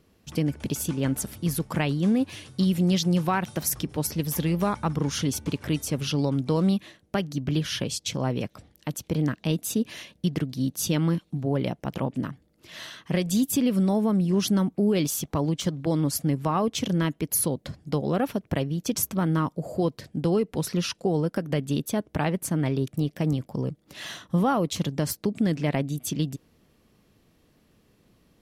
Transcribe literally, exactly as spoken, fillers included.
переселенцев из Украины, и в Нижневартовске после взрыва обрушились перекрытия в жилом доме, погибли шесть человек. А теперь на эти и другие темы более подробно. Родители в Новом Южном Уэльсе получат бонусный ваучер на пятьсот долларов от правительства на уход до и после школы, когда дети отправятся на летние каникулы. Ваучеры доступны для родителей детей